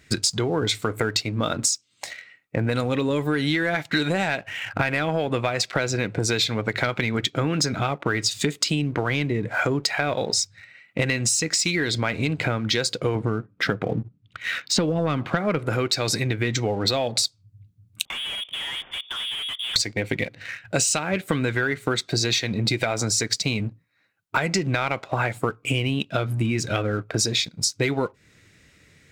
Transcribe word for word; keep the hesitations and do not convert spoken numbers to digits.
its doors for thirteen months. And then a little over a year after that, I now hold a vice president position with a company which owns and operates fifteen branded hotels. And in six years, my income just over tripled. So while I'm proud of the hotel's individual results, significant. Aside from the very first position in two thousand sixteen, I did not apply for any of these other positions. They were